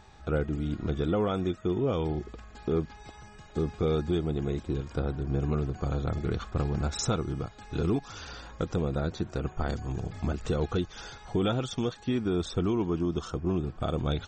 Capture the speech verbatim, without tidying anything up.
راډیوي مجله وړاندې کوو او په دویمه نیمه کې دلته د مېرمنو دپاره ځانګړې خپرونه سروې به لرو. تمه ده چې تر پایه به مو ملتیا وکړئ. خو له هر څه مخکې د څلورو بجو د خبرونو دپاره مایک